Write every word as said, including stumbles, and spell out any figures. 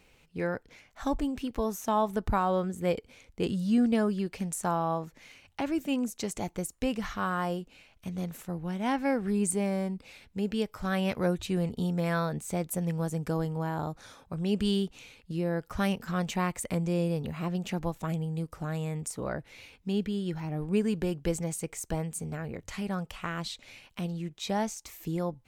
You're helping people solve the problems that, that you know you can solve. Everything's just at this big high. And then for whatever reason, maybe a client wrote you an email and said something wasn't going well, or maybe your client contracts ended and you're having trouble finding new clients, or maybe you had a really big business expense and now you're tight on cash and you just feel